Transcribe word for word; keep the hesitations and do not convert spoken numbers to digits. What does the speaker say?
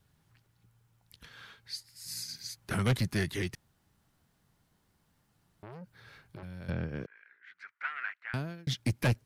C'est un gars qui, était, qui a été... Euh, je veux dire, dans la cage, est